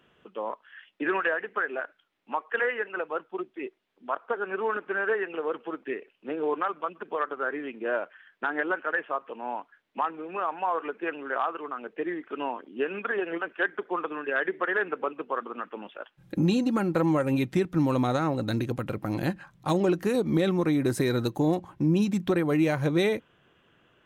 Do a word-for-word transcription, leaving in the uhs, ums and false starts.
இதனுடைய அடிப்படையில் மக்களே எங்களை வற்புறுத்தி, வர்த்தக நிறுவனத்தினரே எங்களை வற்புறுத்தி, நீங்க ஒரு நாள் பந்த் போராட்டத்தை அறிவிங்க, நாங்க எல்லாம் கடை சாத்தணும், மாண்புமிகு அம்மா அவர்களுக்கு எங்களுடைய ஆதரவு நாங்கள் தெரிவிக்கணும் என்று எங்களிடம் கேட்டுக்கொண்டதனுடைய அடிப்படையில் இந்த பந்த் போராட்டத்தை நடத்தணும் சார். நீதிமன்றம் வழங்கிய தீர்ப்பின் மூலமாக தான் அவங்க தண்டிக்கப்பட்டிருப்பாங்க. அவங்களுக்கு மேல்முறையீடு செய்யறதுக்கும் நீதித்துறை வழியாகவே